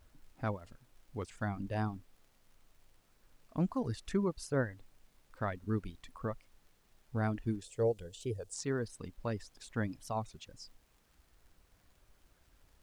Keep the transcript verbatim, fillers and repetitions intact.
however, was frowned down. "Uncle is too absurd," cried Ruby to Crook, round whose shoulder she had seriously placed the string of sausages.